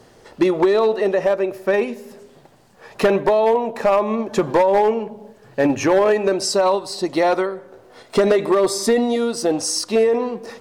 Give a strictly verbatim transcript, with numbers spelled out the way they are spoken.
be willed into having faith? Can bone come to bone and join themselves together? Can they grow sinews and skin?